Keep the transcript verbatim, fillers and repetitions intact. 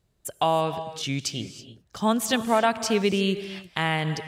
of duty, constant productivity and